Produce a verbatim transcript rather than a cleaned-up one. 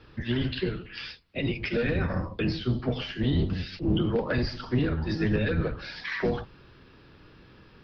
publique, elle est claire, elle se poursuit. Nous devons instruire des élèves pour